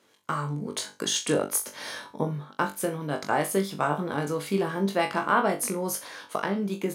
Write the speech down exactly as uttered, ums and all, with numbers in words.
Armut gestürzt. Um achtzehnhundertdreißig waren also viele Handwerker arbeitslos, vor allem die